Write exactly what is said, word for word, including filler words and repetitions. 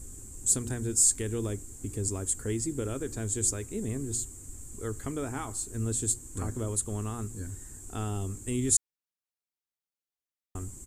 sometimes it's scheduled like because life's crazy, but other times just like, hey man, just or come to the house and let's just talk right. about what's going on. Yeah. Um, and you just